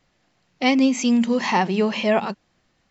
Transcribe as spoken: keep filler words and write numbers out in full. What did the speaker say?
Anything to have your hair